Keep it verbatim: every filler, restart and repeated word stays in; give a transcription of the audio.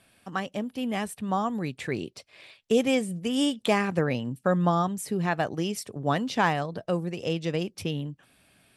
my Empty Nest Mom Retreat. It is the gathering for moms who have at least one child over the age of eighteen